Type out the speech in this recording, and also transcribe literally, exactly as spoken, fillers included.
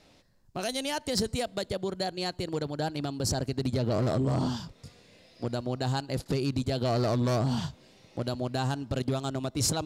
Makanya niatin setiap baca burda, niatin mudah-mudahan imam besar kita dijaga oleh Allah. Mudah-mudahan F P I dijaga oleh Allah. Mudah-mudahan perjuangan umat Islam